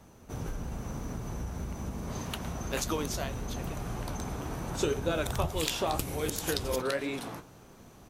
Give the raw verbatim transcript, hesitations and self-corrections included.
Let's go inside and check it. So we've got a couple of shocked oysters already.